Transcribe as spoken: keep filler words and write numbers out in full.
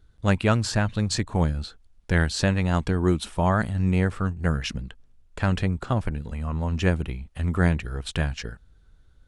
Like young sapling sequoias, they are sending out their roots far and near for nourishment, counting confidently on longevity and grandeur of stature.